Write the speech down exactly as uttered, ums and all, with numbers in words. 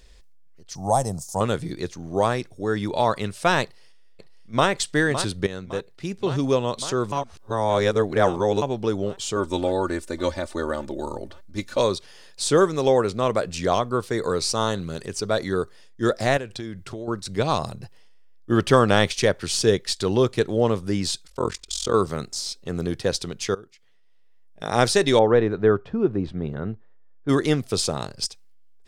It's right in front of you. It's right where you are. In fact, my experience my, has been my, that people my, who will not my, serve my, oh, yeah, they probably won't serve the Lord if they go halfway around the world, because serving the Lord is not about geography or assignment. It's about your, your attitude towards God. We return to Acts chapter six to look at one of these first servants in the New Testament church. I've said to you already that there are two of these men who are emphasized.